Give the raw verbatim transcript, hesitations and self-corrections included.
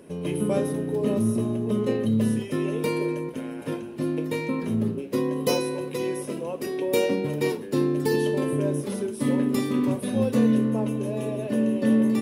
que faz o coração se encantar, faz com que esse nobre poeta nos confesse seus sonhos numa folha de papel.